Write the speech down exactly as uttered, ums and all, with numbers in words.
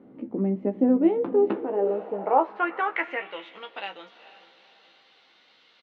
que comencé a hacer eventos para los del rostro y tengo que hacer dos, uno para dos.